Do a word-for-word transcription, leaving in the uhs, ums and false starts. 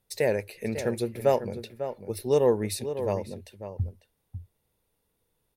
static in terms of development, with little recent development.